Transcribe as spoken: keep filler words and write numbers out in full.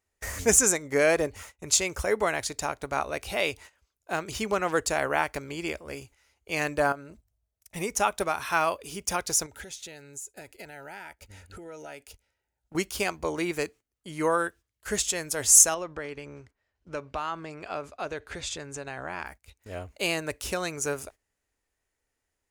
this isn't good. And, and Shane Claiborne actually talked about like, hey, um, he went over to Iraq immediately. And, um, and he talked about how he talked to some Christians like, in Iraq mm-hmm. who were like, we can't believe that your Christians are celebrating the bombing of other Christians in Iraq yeah. and the killings of